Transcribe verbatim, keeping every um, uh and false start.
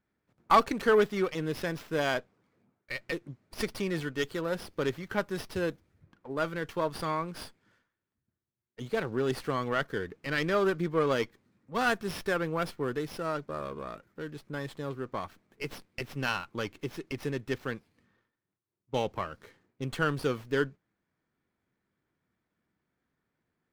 I'll concur with you in the sense that sixteen is ridiculous, but if you cut this to eleven or twelve songs, you got a really strong record. And I know that people are like, what, this is Stabbing Westward, they suck, blah, blah, blah. They're just Nine Inch Nails ripoff. It's it's not. Like, it's it's in a different ballpark in terms of their...